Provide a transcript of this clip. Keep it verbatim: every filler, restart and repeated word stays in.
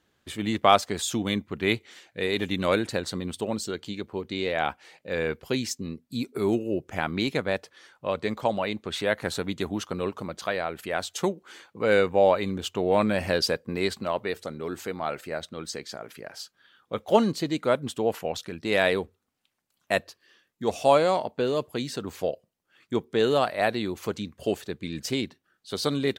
Hvis vi lige bare skal zoome ind på det, et af de nøgletal, som investorerne sidder og kigger på, det er øh, prisen i euro per megawatt, og den kommer ind på cirka, så vidt jeg husker, nul komma treoghalvfjerds to, øh, hvor investorerne havde sat næsen op efter nul komma femoghalvfjerds nul komma seksoghalvfjerds. Og grunden til, det gør den store forskel, det er jo, at jo højere og bedre priser du får, jo bedre er det jo for din profitabilitet. Så sådan lidt